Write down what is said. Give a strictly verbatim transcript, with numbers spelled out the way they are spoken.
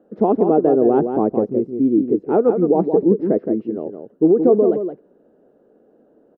We're talking about that in the last podcast, me and Speedy, because I don't know if you watched the Utrecht regional, but we're talking about like